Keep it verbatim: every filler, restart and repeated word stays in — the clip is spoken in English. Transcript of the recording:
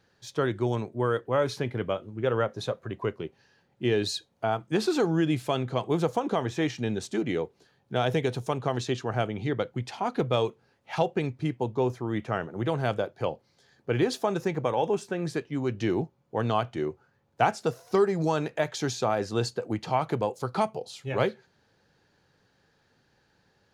started going where, where I was thinking about, and we got to wrap this up pretty quickly, is um, this is a really fun, con- it was a fun conversation in the studio. Now, I think it's a fun conversation we're having here, but we talk about helping people go through retirement. We don't have that pill. But it is fun to think about all those things that you would do or not do. That's the thirty-one exercise list that we talk about for couples, yes. right?